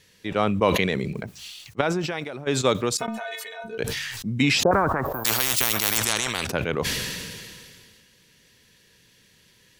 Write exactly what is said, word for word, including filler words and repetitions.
ایران باقی نمیمونه. وضع جنگل‌های زاگرس هم تعریفی نداره. بیشتر آتش‌سوزی‌های جنگلی در این منطقه رو